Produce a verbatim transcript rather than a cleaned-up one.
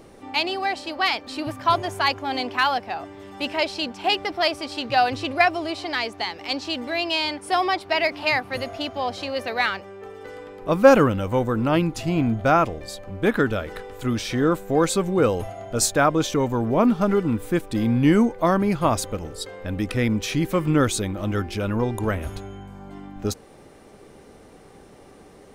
Anywhere she went, she was called the Cyclone in Calico, because she'd take the places she'd go and she'd revolutionize them, and she'd bring in so much better care for the people she was around. A veteran of over nineteen battles, Bickerdike, through sheer force of will, established over one hundred fifty new Army hospitals and became Chief of Nursing under General Grant.